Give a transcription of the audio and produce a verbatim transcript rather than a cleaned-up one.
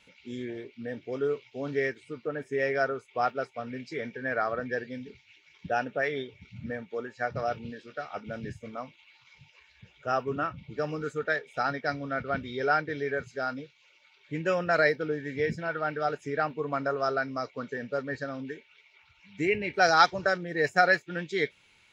ఈ మేము pole phone చేస్తూనే సిఐ గారు స్పాట్లో స్పందించి వెంటనే రావడం జరిగింది. దానిపై మేము పోలీస్ శాఖ వారిని చూట అభినందిస్తున్నాం. కావున ఇక ముందు చూట స్థానికంగా ఉన్నటువంటి ఎలాంటి లీడర్స్ కానీ కింద ఉన్న రైతులు ఇది చేసినటువంటి వాళ్ళు శ్రీరాంపూర్ మండల్ వాళ్ళని మాకు కొంచెం ఇన్ఫర్మేషన్ ఉంది. దీన్ని ఇట్లా కాకుండా మీరు ఎస్ఆర్ఎస్పి నుంచి